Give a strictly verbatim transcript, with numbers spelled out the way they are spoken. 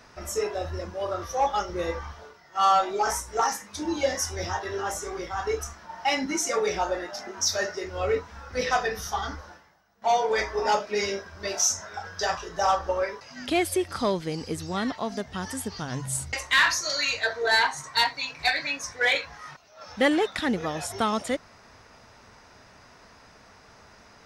I'd say that there are more than four hundred. Uh, last last two years we had it, last year we had it, and this year we're having it. It's first January. We're having fun. All work without play makes Jack a dull boy. Casey Colvin is one of the participants. It's absolutely a blast. I think everything's great. The Lake Carnival started